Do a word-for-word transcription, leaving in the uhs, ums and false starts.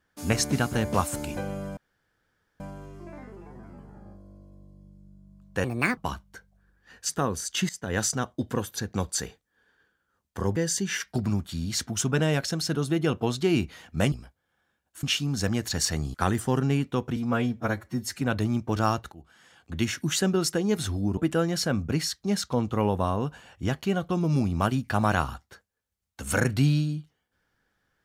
Nestydaté plavky. Ten nápad stal z čista jasna uprostřed noci. Probě si škubnutí, způsobené, jak jsem se dozvěděl později, menším vnčím zemětřesení. Kalifornii to přijímají prakticky na denním pořádku. Když už jsem byl stejně vzhůru, opitelně jsem briskně zkontroloval, jak je na tom můj malý kamarád. Tvrdý,